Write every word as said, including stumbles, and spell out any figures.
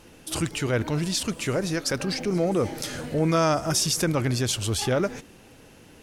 Structurel. Quand je dis structurel, c'est-à-dire que ça touche tout le monde. On a un système d'organisation sociale